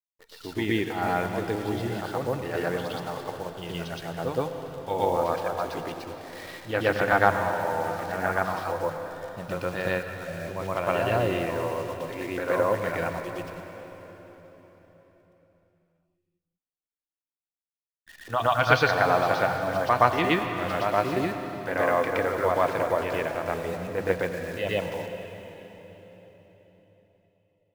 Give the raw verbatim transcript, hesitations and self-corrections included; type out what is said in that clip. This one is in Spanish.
subir al Monte Fuji a Japón, que ya habíamos estado en Japón y nos encantó, o hacia Machu Picchu. Y al final ganó, al final ganó Japón. Entonces fuimos para allá y lo conseguí, pero me queda Machu Picchu. No, no, no es escalada, o sea, no es fácil, no es fácil, pero creo que lo puede hacer cualquiera también, depende del tiempo.